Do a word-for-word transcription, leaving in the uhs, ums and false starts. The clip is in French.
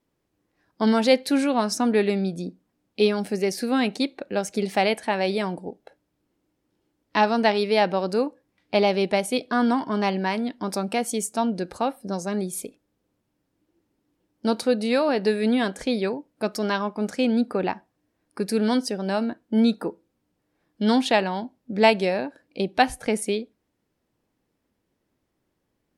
On mangeait toujours ensemble le midi, et on faisait souvent équipe lorsqu'il fallait travailler en groupe. Avant d'arriver à Bordeaux, elle avait passé un an en Allemagne en tant qu'assistante de prof dans un lycée. Notre duo est devenu un trio quand on a rencontré Nicolas, que tout le monde surnomme Nico. Nonchalant, blagueur et pas stressé.